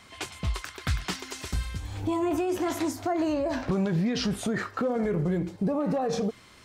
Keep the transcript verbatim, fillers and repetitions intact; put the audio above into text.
Я надеюсь, нас не спалили. Понавешивают своих камер, блин. Давай дальше, блин.